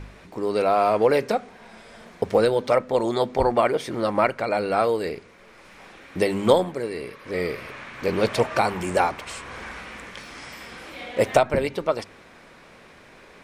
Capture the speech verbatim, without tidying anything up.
Cruz de la boleta, o puede votar por uno o por varios sin una marca al lado de, del nombre de, de, de nuestros candidatos. Está previsto para que